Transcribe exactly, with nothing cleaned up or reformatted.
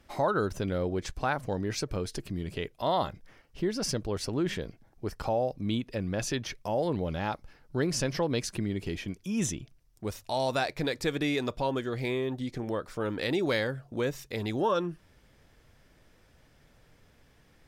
harder to know which platform you're supposed to communicate on. Here's a simpler solution. With Call, Meet, and Message all in one app, RingCentral makes communication easy. With all that connectivity in the palm of your hand, you can work from anywhere with anyone.